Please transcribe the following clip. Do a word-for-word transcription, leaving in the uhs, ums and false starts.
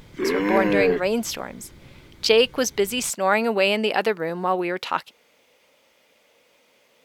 These were born during rainstorms. Jake was busy snoring away in the other room while we were talking.